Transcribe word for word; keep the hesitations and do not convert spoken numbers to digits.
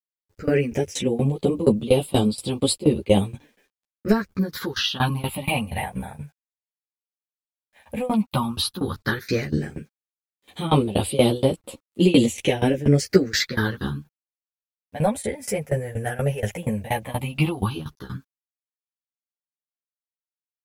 Hör inte att slå mot de bubbliga fönstren på stugan. Vattnet forsar ner för hängrännan. Runt om ståtar fjällen. Hamrafjället, Lillskarven och Storskarven. Men de syns inte nu när de är helt inbäddade i gråheten.